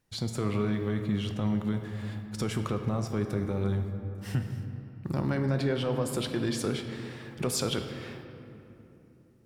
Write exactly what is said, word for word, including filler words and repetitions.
Właśnie z tego, że jakby jakiś, że tam jakby ktoś ukradł nazwę i tak dalej. No, miejmy nadzieję, że u was też kiedyś coś rozszerzy.